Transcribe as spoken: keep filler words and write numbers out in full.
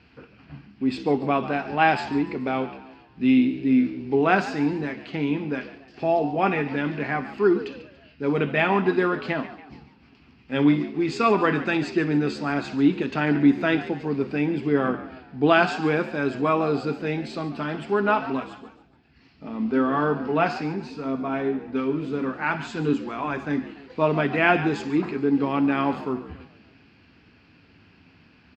We spoke about that last week, about the, the blessing that came, that Paul wanted them to have fruit that would abound to their account. And we, we celebrated Thanksgiving this last week, a time to be thankful for the things we are blessed with, as well as the things sometimes we're not blessed with. Um, there are blessings uh, by those that are absent as well. I think, thought of my dad this week, had been gone now for